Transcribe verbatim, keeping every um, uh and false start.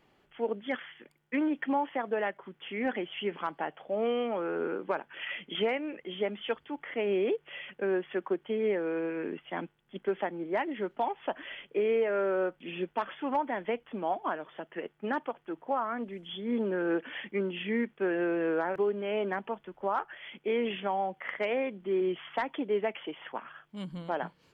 pour dire uniquement faire de la couture et suivre un patron, euh, voilà. J'aime, j'aime surtout créer euh, ce côté, euh, c'est un petit peu familial, je pense. Et euh, je pars souvent d'un vêtement. Alors ça peut être n'importe quoi, hein, du jean, euh, une jupe, euh, un bonnet, n'importe quoi. Et j'en crée des sacs et des accessoires. Mmh. Voilà.